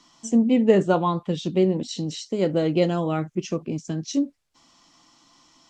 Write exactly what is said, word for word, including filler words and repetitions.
Şimdi bir dezavantajı benim için işte ya da genel olarak birçok insan için